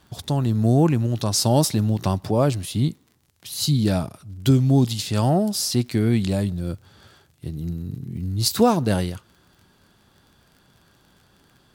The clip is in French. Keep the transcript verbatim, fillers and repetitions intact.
Pourtant, les mots, les mots ont un sens, les mots ont un poids. Je me suis dit, s'il y a deux mots différents, c'est qu'il y a une, il y a une, une histoire derrière.